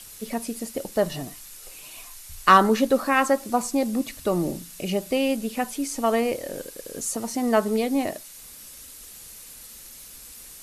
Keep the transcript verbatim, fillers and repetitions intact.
dýchací cesty otevřené. A může docházet vlastně buď k tomu, že ty dýchací svaly se vlastně nadměrně